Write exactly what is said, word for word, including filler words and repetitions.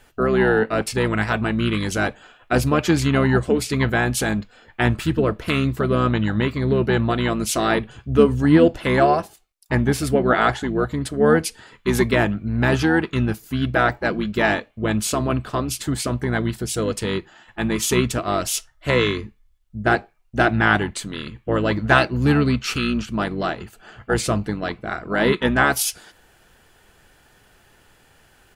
earlier uh, today when I had my meeting, is that as much as, you know, you're hosting events and and people are paying for them and you're making a little bit of money on the side, the real payoff, and this is what we're actually working towards, is again measured in the feedback that we get when someone comes to something that we facilitate and they say to us, hey, that that mattered to me, or like that literally changed my life, or something like that, right? And that's